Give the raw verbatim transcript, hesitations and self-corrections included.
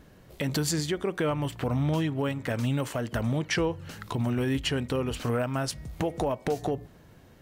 Entonces yo creo que vamos por muy buen camino, falta mucho, como lo he dicho en todos los programas, poco a poco